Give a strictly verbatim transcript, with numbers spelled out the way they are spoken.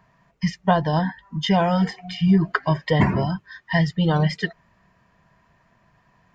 His brother, Gerald Duke of Denver, has been arrested.